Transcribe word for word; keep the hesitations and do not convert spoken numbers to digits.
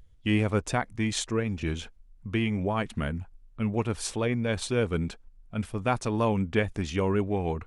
Ye have attacked these strangers, being white men, and would have slain their servant, and for that alone death is your reward.